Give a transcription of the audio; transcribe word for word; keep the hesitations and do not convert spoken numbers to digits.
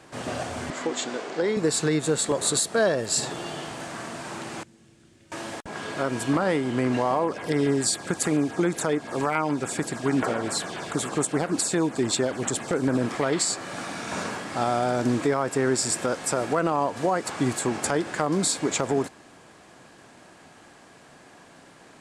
Fortunately, this leaves us lots of spares. And May, meanwhile, is putting blue tape around the fitted windows, because of course we haven't sealed these yet, we're just putting them in place. And the idea is, is that uh, when our white butyl tape comes, which I've ordered